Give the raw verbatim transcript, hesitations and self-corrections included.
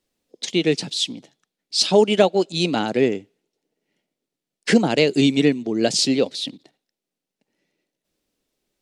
꼬투리를 잡습니다. 사울이라고 이 말을, 그 말의 의미를 몰랐을 리 없습니다.